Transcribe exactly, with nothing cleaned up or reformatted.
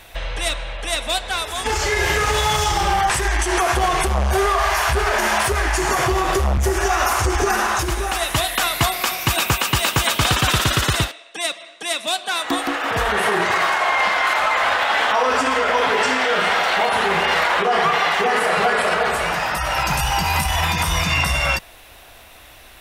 Levanta a mão. Sente uma ponta. Sente uma ponta. Levanta a mão. Levanta a mão. Our team, our team, possible. Like, like, like, like.